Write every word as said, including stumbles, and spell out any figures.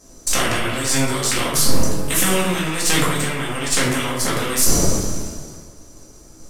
start releasing those logs. If you want to manually check, we can manually check the logs, otherwise